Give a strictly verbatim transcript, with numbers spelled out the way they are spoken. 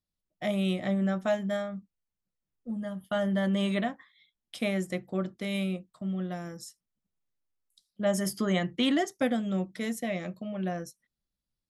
Hay, hay una falda, una falda negra que es de corte como las, las estudiantiles, pero no que se vean como las